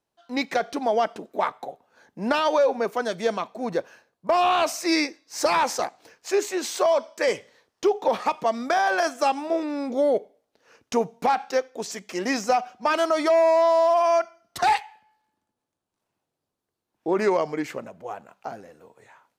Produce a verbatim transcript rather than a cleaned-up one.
nikatuma watu kwako, nawe umefanya vyema kuja. Basi sasa sisi sote tuko hapa mbele za Mungu tupate kusikiliza maneno yote ulioamrishwa na Bwana. Haleluya.